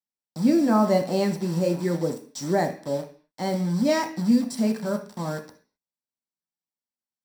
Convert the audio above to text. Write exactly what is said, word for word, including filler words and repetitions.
You know that Anne's behavior was dreadful, and yet you take her part.